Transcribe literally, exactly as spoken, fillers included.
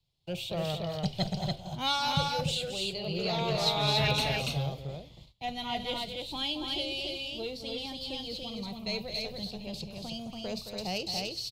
Just, uh, ah, but you're sweet and we are right. And then I just, just plain tea. Louisiana tea is one of my favorites. I think it has a clean, crisp taste.